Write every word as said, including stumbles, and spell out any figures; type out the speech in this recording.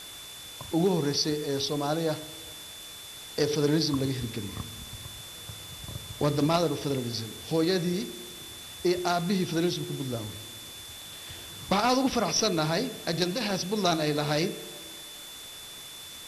ugu horeysay ee Soomaaliya ee federalism laga hirgeliyay what the mother of federalism hooyadii ee aabihii federalism ku Puntland waxa aad ugu faraxsanahay ajandahaas Puntland ay lahayd